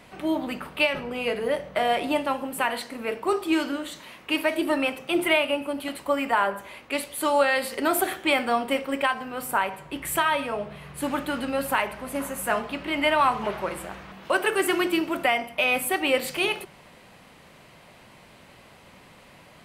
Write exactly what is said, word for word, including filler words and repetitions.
O público quer ler uh, e então começar a escrever conteúdos que efetivamente entreguem conteúdo de qualidade, que as pessoas não se arrependam de ter clicado no meu site e que saiam, sobretudo, do meu site com a sensação que aprenderam alguma coisa. Outra coisa muito importante é saberes quem é que